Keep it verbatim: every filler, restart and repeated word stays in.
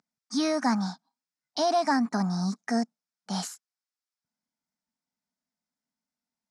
優雅にエレガントに行くです。